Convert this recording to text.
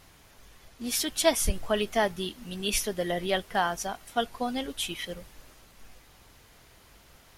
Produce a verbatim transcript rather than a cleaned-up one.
Gli successe in qualità di "Ministro della Real Casa" Falcone Lucifero.